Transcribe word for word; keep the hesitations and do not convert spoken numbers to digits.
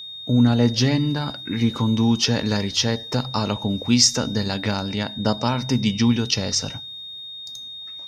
Una leggenda riconduce la ricetta alla conquista della Gallia da parte di Giulio Cesare.